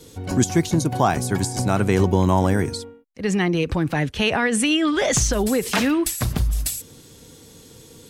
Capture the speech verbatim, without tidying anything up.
Restrictions apply. Services not available in all areas. It is ninety-eight point five K R Z. Lissa with you.